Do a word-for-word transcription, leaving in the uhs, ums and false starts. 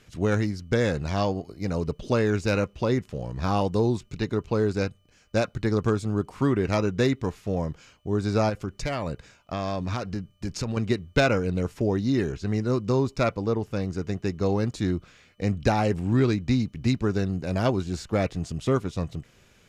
where he's been, how, you know, the players that have played for him, how those particular players that that particular person recruited, how did they perform? Where's his eye for talent? Um, how did did someone get better in their four years? I mean, th those type of little things I think they go into and dive really deep, deeper than, and I was just scratching some surface on some